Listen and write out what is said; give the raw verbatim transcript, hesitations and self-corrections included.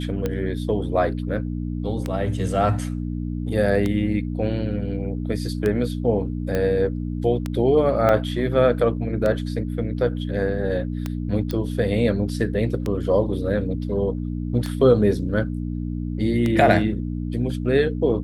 chamam de Souls-like, né? Souls-like, exato. E aí, com, com esses prêmios, pô, é, voltou a ativa aquela comunidade que sempre foi muito, ati- é, muito ferrenha, muito sedenta pelos jogos, né? Muito, muito fã mesmo, né? Cara, E de multiplayer, pô,